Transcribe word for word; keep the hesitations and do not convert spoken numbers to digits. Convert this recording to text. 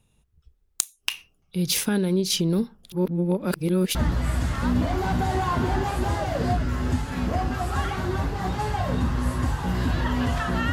Ekifaananyi kino